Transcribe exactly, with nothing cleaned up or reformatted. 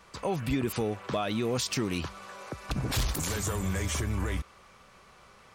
of beautiful by yours truly. Rezo Nation Radio.